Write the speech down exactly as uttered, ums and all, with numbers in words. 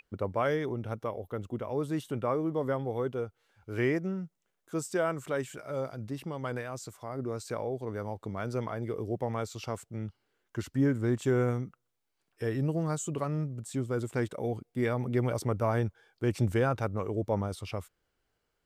mit dabei und hat da auch ganz gute Aussicht. Und darüber werden wir heute reden. Christian, vielleicht äh, an dich mal meine erste Frage. Du hast ja auch, oder wir haben auch gemeinsam einige Europameisterschaften gespielt. Welche Erinnerung hast du dran? Beziehungsweise vielleicht auch, gehen wir erstmal dahin, welchen Wert hat eine Europameisterschaft?